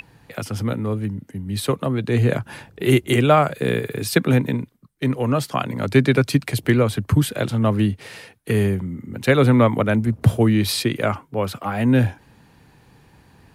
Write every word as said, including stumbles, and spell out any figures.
altså simpelthen noget, vi, vi misunder ved det her, eller øh, simpelthen en, en understregning, og det er det, der tit kan spille os et pus, altså når vi, øh, man taler simpelthen om, hvordan vi projicerer vores egne